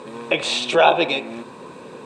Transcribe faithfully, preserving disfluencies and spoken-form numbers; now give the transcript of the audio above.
extravagant